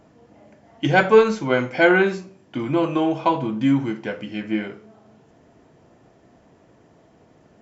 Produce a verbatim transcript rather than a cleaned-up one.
It happens when parents do not know how to deal with their behaviour.